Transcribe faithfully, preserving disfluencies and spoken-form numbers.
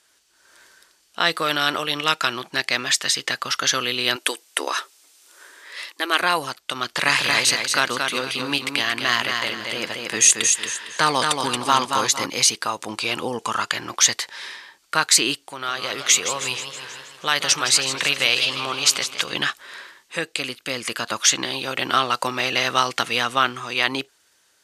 Aikoinaan olin lakannut näkemästä sitä, koska se oli liian tuttua. Nämä rauhattomat rähjäiset kadut, joihin mitkään määritelmät eivät pysty. Talot kuin valkoisten esikaupunkien ulkorakennukset. Kaksi ikkunaa ja yksi ovi, laitosmaisiin riveihin monistettuina. Hökkelit peltikatoksineen, joiden alla komeilee valtavia vanhoja nip